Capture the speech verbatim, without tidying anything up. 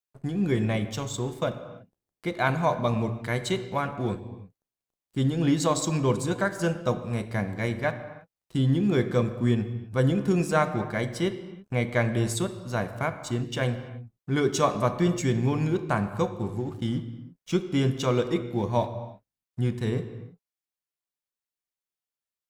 những người này cho số phận, kết án họ bằng một cái chết oan uổng. Khi những lý do xung đột giữa các dân tộc ngày càng gay gắt, thì những người cầm quyền và những thương gia của cái chết ngày càng đề xuất giải pháp chiến tranh, lựa chọn và tuyên truyền ngôn ngữ tàn khốc của vũ khí, trước tiên cho lợi ích của họ. Như thế,